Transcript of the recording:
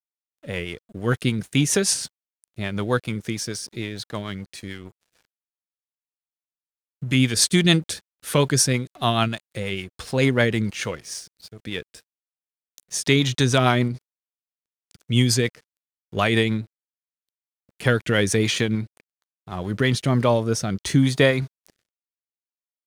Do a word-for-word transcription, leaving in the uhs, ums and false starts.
a working thesis, and the working thesis is going to be the student focusing on a playwriting choice. So be it stage design, music, lighting, characterization. Uh, we brainstormed all of this on Tuesday.